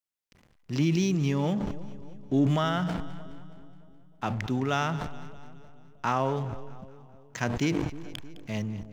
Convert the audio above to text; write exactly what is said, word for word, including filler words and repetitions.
Lily Neo, Umar Abdullah Al Khatib, and